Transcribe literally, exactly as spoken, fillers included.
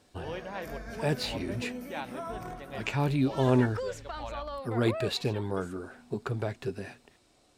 That's huge. Like, how do you honor a rapist and a murderer? We'll come back to that.